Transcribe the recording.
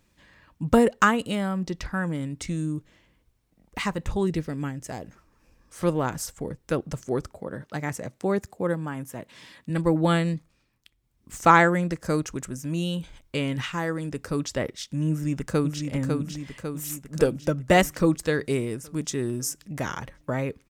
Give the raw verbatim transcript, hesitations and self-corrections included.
But I am determined to have a totally different mindset for the last fourth, the, the fourth quarter. Like I said, fourth quarter mindset. Number one, firing the coach, which was me, and hiring the coach that needs to be the coach, and the coach, the coach, the, coach, the, the best coach there is, which is God, right?